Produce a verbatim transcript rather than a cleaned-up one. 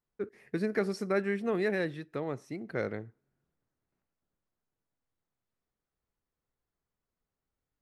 Eu sinto que a sociedade hoje não ia reagir tão assim, cara.